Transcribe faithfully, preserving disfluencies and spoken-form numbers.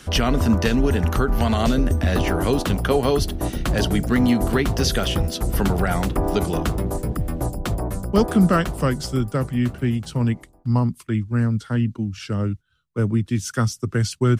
Jonathan Denwood and Kurt Von Ahnen as your host and co-host as we bring you great discussions from around the globe. Welcome back, folks, to the W P Tonic Monthly Roundtable Show, where we discuss the best word